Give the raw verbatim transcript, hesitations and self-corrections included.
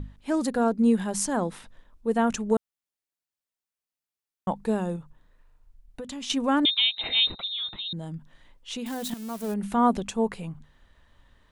Hildegard knew herself, without a word, not go. But as she ran them, she heard her mother and father talking.